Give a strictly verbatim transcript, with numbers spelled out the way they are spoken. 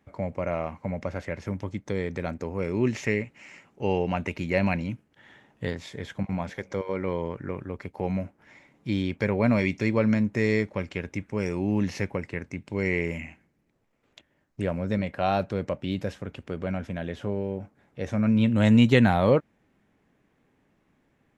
como para, como para saciarse un poquito de- del antojo de dulce o mantequilla de maní. Es, es como más que todo lo, lo, lo que como. Y, pero bueno, evito igualmente cualquier tipo de dulce, cualquier tipo de, digamos, de mecato, de papitas, porque pues bueno, al final eso, eso no, ni- no es ni llenador.